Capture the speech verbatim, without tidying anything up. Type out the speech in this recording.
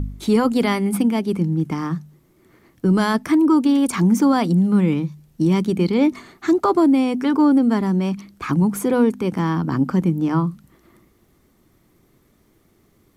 기억이란 생각이 듭니다. 음악 한 곡이 장소와 인물, 이야기들을 한꺼번에 끌고 오는 바람에 당혹스러울 때가 많거든요.